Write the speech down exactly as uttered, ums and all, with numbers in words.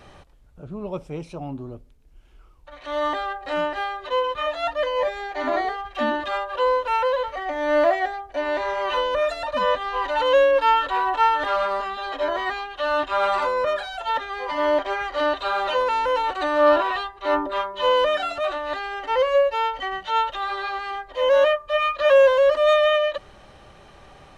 Je vous le refais sur enveloppe.